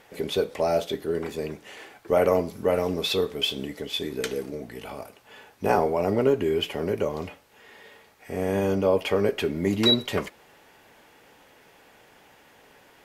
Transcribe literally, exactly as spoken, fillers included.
You can set plastic or anything right on, right on the surface and you can see that it won't get hot. Now what I'm going to do is turn it on, and I'll turn it to medium temperature.